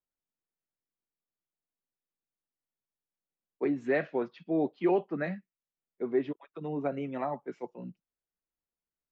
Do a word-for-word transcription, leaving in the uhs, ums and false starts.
Pois é, pô, tipo Kyoto, né? Eu vejo muito nos animes lá, o pessoal falando.